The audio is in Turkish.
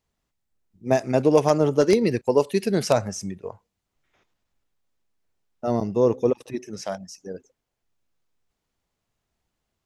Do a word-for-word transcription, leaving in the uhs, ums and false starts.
Me- Medal of Honor'da değil miydi? Call of Duty'nin sahnesi miydi o? Tamam, doğru, Call of Duty'nin sahnesiydi, evet.